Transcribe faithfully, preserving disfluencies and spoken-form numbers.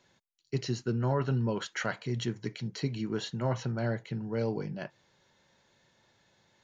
It is the northernmost trackage of the contiguous North American railway net.